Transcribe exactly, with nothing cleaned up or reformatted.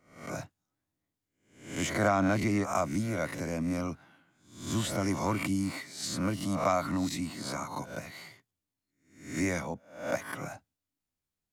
Veškerá naděje a víra, které měl, zůstaly v horkých, smrtí páchnoucích zákopech. V jeho pekle.